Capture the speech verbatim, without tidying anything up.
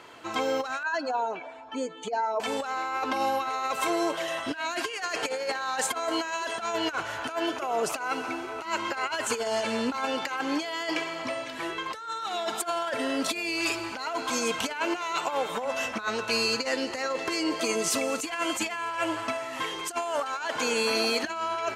不阿娘一条舞啊无啊夫，那遐个啊送啊东啊东到山，百家钱忙甘烟，多阵去老几平啊恶好，忙伫连头并进输枪枪，做啊伫路。